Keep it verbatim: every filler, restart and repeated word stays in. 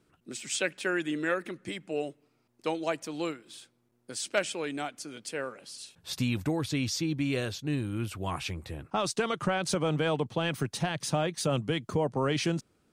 Mister Secretary, the American people don't like to lose, especially not to the terrorists. Steve Dorsey, C B S News, Washington. House Democrats have unveiled a plan for tax hikes on big corporations.